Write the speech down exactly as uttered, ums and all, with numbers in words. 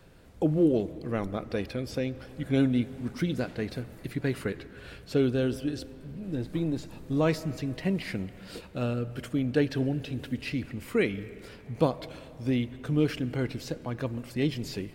a wall around that data and saying you can only retrieve that data if you pay for it. So there's this, there's been this licensing tension uh, between data wanting to be cheap and free, but the commercial imperative set by government for the agency